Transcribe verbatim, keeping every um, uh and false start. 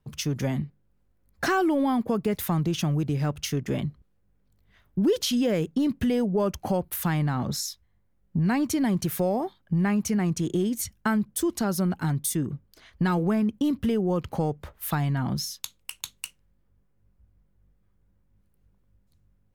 children. Kalu Nwankwo get foundation wey dey help children. Which year im play World Cup finals? nineteen ninety-four, nineteen ninety-eight, and two thousand two. Now when im play World Cup finals.